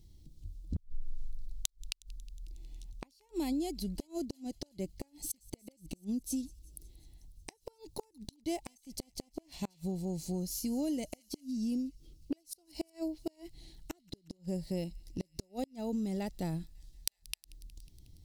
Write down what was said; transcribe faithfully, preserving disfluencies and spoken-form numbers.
Ashama nye dugãwo dometɔ ɖeka si te ɖe gbe ŋuti. Eƒe ŋkɔ ɖi ɖe asitsatsa ƒe ha vovovo siwo le edzi yiyim kple sɔhɛwo ƒe adodohehe le dɔwɔnyawo me la ta.